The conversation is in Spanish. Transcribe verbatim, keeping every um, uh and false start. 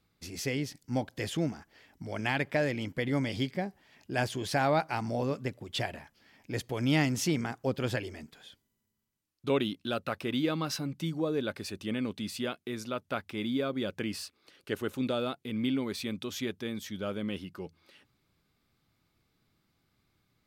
dieciséis, Moctezuma, monarca del Imperio Mexica, las usaba a modo de cuchara. Les ponía encima otros alimentos. Dori, la taquería más antigua de la que se tiene noticia es la Taquería Beatriz, que fue fundada en mil novecientos siete en Ciudad de México.